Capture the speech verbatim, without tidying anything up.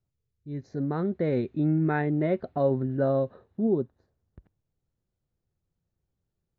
It's Monday in my neck of the woods.